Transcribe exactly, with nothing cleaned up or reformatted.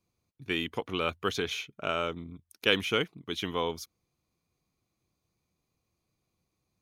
the popular British um, game show, which involves